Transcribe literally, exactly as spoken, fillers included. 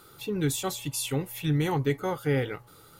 Film de science-fiction filmé en décors réels.